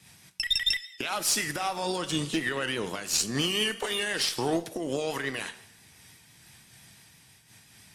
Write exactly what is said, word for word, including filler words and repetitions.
Я всегда Володеньке говорил, возьми, понимаешь, трубку вовремя.